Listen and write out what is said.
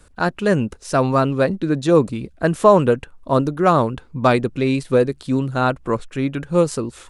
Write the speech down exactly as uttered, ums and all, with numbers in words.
At length someone went to the jogi and found it on the ground by the place where the queen had prostrated herself.